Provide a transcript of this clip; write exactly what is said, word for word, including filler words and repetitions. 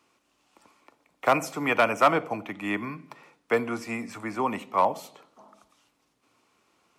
Kannst du mir deine Sammelpunkte geben, wenn du sie sowieso nicht brauchst?